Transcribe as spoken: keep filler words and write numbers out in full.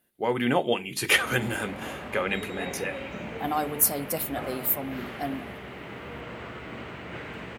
why would we not want you to go and um, go and implement it? And I would say definitely from an